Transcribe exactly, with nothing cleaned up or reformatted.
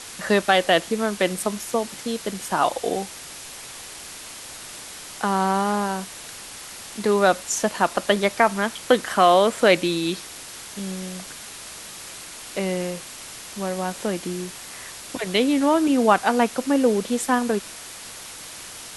เคยไปแต่ที่มันเป็นส้มๆที่เป็นเสาอ่าดูแบบสถาปัตยกรรมนะตึกเขาสวยดีอืมเออวัดวัดสวยดีเหมือนได้ยินว่ามีวัดอะไรก็ไม่รู้ที่สร้างโดย